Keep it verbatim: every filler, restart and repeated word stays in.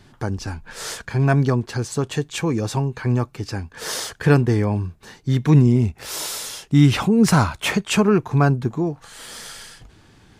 반장, 강남경찰서 최초 여성 강력회장. 그런데요, 이분이 이 형사 최초를 그만두고